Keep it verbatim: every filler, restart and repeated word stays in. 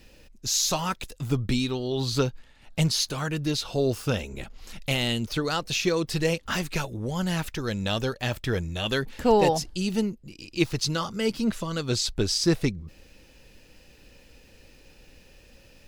socked the Beatles and started this whole thing. And throughout the show today, I've got one after another after another. Cool. That's even if it's not making fun of a specific